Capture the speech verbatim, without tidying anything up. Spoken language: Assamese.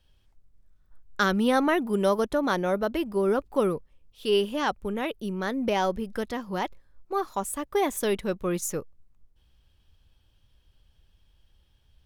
আমি আমাৰ গুণগত মানৰ বাবে গৌৰৱ কৰোঁ সেয়েহে আপোনাৰ ইমান বেয়া অভিজ্ঞতা হোৱাত মই সঁচাকৈয়ে আচৰিত হৈ পৰিছোঁ।